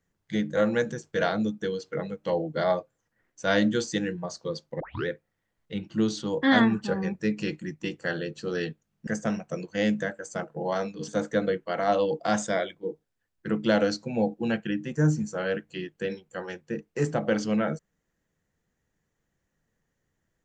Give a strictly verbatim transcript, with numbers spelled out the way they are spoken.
literalmente esperándote o esperando a tu abogado. O sea, ellos tienen más cosas por ver. E incluso hay mucha Ajá. gente que critica el hecho de que están matando gente, acá están robando, estás quedando ahí parado, haz algo. Pero claro, es como una crítica sin saber que técnicamente esta persona